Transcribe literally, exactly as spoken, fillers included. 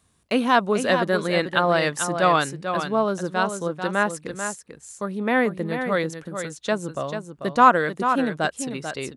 Ahab was Ahab evidently was an ally of Sidon, Sidon, as well as, as a vassal well as a of Damascus, Damascus, for he married, for he the, married notorious the notorious Princess Jezebel, Jezebel, the daughter of the, the king of that city-state.